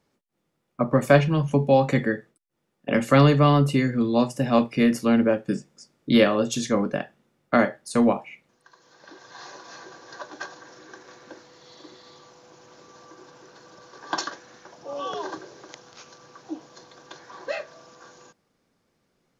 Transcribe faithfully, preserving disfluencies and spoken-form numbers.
a professional football kicker, and a friendly volunteer who loves to help kids learn about physics. Yeah, let's just go with that. Alright, so watch.